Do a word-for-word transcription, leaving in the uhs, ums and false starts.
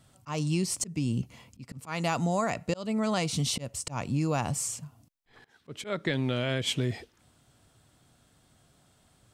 I used to be. You can find out more at building relationships dot U S. Well, Chuck and uh, Ashley,